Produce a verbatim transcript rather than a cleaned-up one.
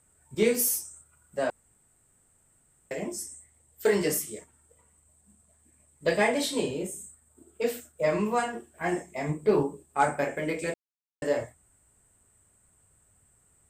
gives the parents fringes here. The condition is if M one and M two are perpendicular to each other,